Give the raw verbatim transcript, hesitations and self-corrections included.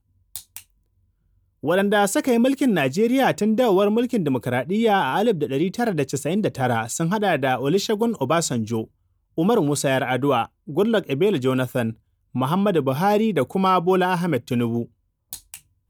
Waɗanda suka yi mulkin Najeriya tun dawowar mulkin dimokuraɗiyya a alif da ɗari tara da casa'in da tara sun haɗa da Olusegun Obasanjo, Umaru Musa Yar'adua, Goodluck Ebele Jonathan, Muhammadu Buhari da kuma Bola Ahmed Tinubu.